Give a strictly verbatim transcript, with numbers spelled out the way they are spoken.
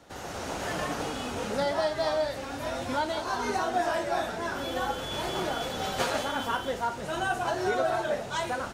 Wait, wait, wait, wait. Gimana? Sana, sana, satu, satu. Sana, satu. Sana.